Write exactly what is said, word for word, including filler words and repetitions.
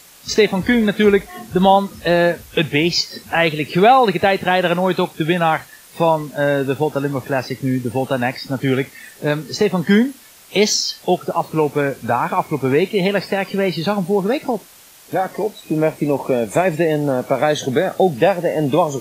Stefan Küng natuurlijk, de man, uh, het beest. Eigenlijk geweldige tijdrijder en ooit ook de winnaar van uh, de Volta Limburg Classic nu, de Volta Next natuurlijk. Um, Stefan Küng is ook de afgelopen dagen, afgelopen weken heel erg sterk geweest. Je zag hem vorige week op. Ja, klopt. Toen werd hij nog uh, vijfde in uh, Parijs-Roubaix, ook derde in dwars